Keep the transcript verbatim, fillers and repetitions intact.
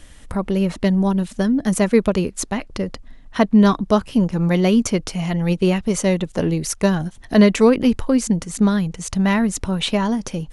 probably have been one of them, as everybody expected, had not Buckingham related to Henry the episode of the loose girth, and adroitly poisoned his mind as to Mary's partiality,